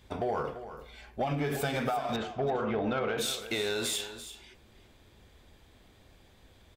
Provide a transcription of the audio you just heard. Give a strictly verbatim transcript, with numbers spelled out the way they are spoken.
the board. One good thing about this board you'll notice is